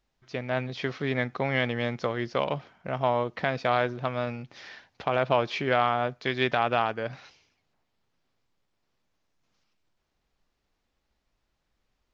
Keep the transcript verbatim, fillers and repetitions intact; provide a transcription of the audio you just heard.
简单的去附近的公园里面走一走，然后看小孩子他们跑来跑去啊，追追打打的。